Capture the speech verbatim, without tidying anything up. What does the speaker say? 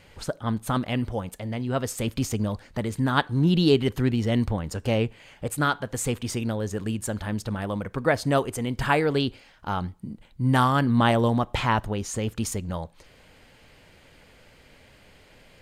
um, some endpoints, and then you have a safety signal that is not mediated through these endpoints, okay? It's not that the safety signal is it leads sometimes to myeloma to progress. No, it's an entirely um, non-myeloma pathway safety signal.